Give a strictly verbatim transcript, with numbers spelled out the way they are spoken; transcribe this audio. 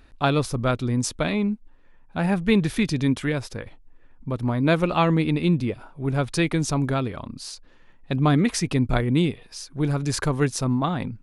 I lost a battle in Spain. I have been defeated in Trieste, but my naval army in India will have taken some galleons, and my Mexican pioneers will have discovered some mine.